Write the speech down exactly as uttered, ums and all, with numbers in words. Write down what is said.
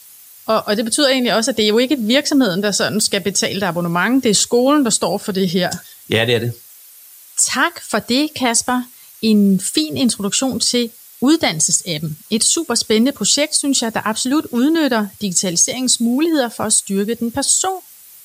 Og, og det betyder egentlig også, at det er jo ikke virksomheden, der sådan skal betale et abonnement. Det er skolen, der står for det her. Ja, det er det. Tak for det, Kasper. En fin introduktion til uddannelsesappen. Et super spændende projekt, synes jeg, der absolut udnytter digitaliseringens muligheder for at styrke den person,